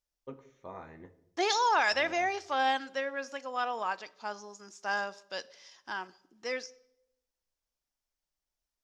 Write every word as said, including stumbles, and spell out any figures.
Look fun. They are. They're Yeah. very fun. There was like a lot of logic puzzles and stuff, but um, there's